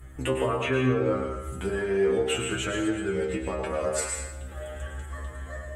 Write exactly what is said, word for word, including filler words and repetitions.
După acel de opt sute șaizeci de metri pătrați,